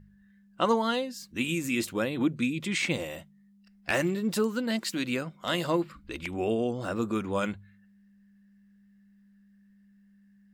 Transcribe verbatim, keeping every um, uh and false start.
Otherwise, the easiest way would be to share. And until the next video, I hope that you all have a good one.